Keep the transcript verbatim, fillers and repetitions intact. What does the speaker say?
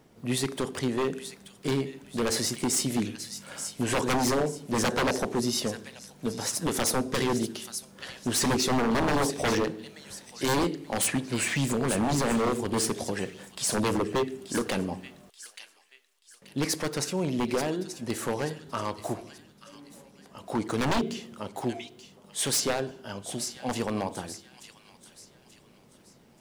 du secteur privé et de la société civile. Nous organisons des appels à propositions de, de façon périodique. Nous sélectionnons les meilleurs projets et ensuite nous suivons la mise en œuvre de ces projets qui sont développés localement. L'exploitation illégale des forêts a un coût. Un coût économique, un coût social et un coût environnemental.